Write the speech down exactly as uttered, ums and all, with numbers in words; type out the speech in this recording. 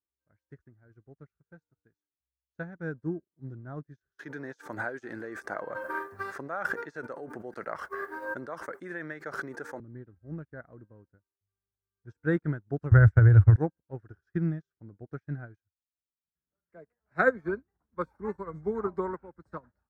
waar Stichting Huize Botters gevestigd is. Zij hebben het doel om de nautische geschiedenis van Huizen in leven te houden. Vandaag is het de Open Botterdag. Een dag waar iedereen mee kan genieten van de meer dan honderd jaar oude boten. We spreken met botterwerfvrijwilliger Rob over de geschiedenis van de botters in Huizen. Kijk, Huizen was vroeger een boerendorp op het zand.